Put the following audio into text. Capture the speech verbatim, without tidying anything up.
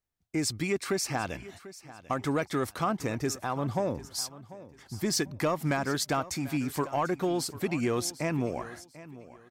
is Beatrice Haddon. Our director of content is Alan Holmes. Visit gov matters dot t v for articles, videos, and more.